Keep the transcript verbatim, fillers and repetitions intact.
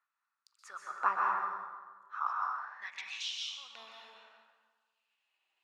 怎么办呢？好，那这时候呢？